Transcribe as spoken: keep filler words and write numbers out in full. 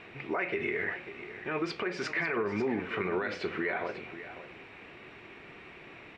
like it here. You know, this place is kind of removed from the rest of reality.